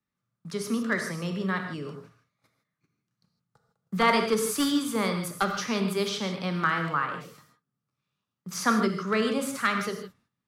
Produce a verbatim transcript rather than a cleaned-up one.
just me personally, maybe not you, that at the seasons of transition in my life, some of the greatest times of